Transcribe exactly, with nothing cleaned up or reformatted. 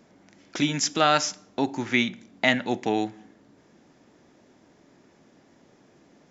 Cleanz Plus Ocuvite and Oppo